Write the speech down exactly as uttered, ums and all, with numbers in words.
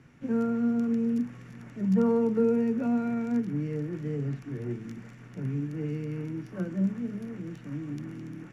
Um, though Beauregard will disgrace, he will suddenly